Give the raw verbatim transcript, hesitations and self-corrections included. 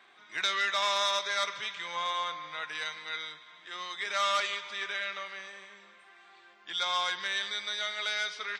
ഇടവിടാതെ അർപ്പിക്കുവാൻ അടിയങ്ങൾ യോഗ്യരായി തീരണമേ. ഇല്ലായ്മയിൽ നിന്ന് ഞങ്ങളെ സൃഷ്ടി